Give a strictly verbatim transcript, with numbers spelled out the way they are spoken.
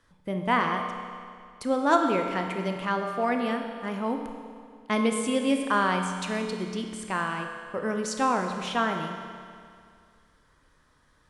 Than that, to a lovelier country than California, I hope. And Miss Celia's eyes turned to the deep sky, where early stars were shining.